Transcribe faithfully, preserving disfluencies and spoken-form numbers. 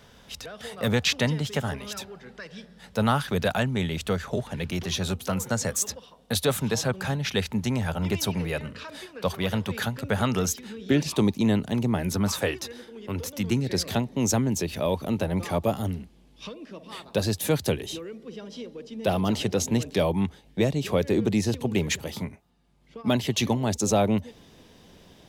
Er wird ständig gereinigt. Danach wird er allmählich durch hochenergetische Substanzen ersetzt. Es dürfen deshalb keine schlechten Dinge herangezogen werden. Doch während du Kranke behandelst, bildest du mit ihnen ein gemeinsames Feld. Und die Dinge des Kranken sammeln sich auch an deinem Körper an. Das ist fürchterlich. Da manche das nicht glauben, werde ich heute über dieses Problem sprechen. Manche Qigong-Meister sagen,